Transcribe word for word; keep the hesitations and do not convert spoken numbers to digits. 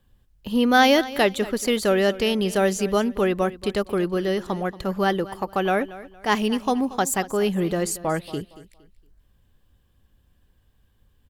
হিমায়ত কাৰ্যসূচীৰ জৰিয়তে নিজৰ জীৱন পৰিৱৰ্তিত কৰিবলৈ সমৰ্থ হোৱা লোকসকলৰ কাহিনীসমূহ সঁচাকৈয়ে হৃদয়স্পৰ্শী।